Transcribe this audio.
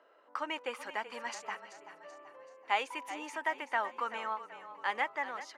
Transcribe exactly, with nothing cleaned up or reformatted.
込めて育てました。大切に育てたお米をあなたの食